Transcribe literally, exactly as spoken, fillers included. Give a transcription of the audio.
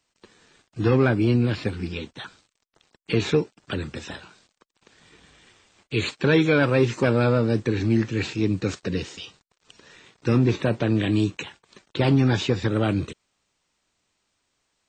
Dobla bien la servilleta. Eso para empezar. Extraiga la raíz cuadrada de tres mil trescientos trece. ¿Dónde está Tanganica? ¿Qué año nació Cervantes?